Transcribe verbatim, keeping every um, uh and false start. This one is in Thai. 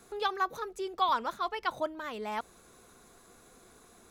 ยอมรับความจริงก่อนว่าเขาไปกับคนใหม่แล้ว